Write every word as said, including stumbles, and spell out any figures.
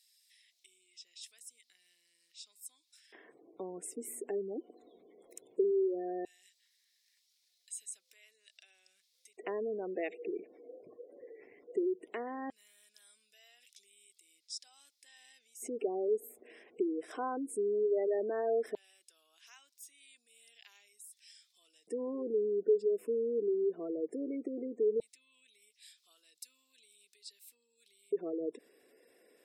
Et j'ai choisi une chanson en suisse allemand. Et euh, ça s'appelle euh, Dit Äänen am Bergli. Dit Äänen am Bergli, dit steht der weisse Geiss. Ich kann sie wollen melken, da haut sie mir Eis. Holle Duli, bist ein Fuli, holle Duli, Duli, Duli, Duli, holle Duli, bist ein Fuli, holle Duli.